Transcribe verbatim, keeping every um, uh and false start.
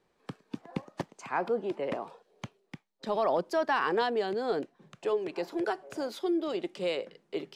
자극이 돼요. 저걸 어쩌다 안 하면은 좀 이렇게 손 같은 손도 이렇게 이렇게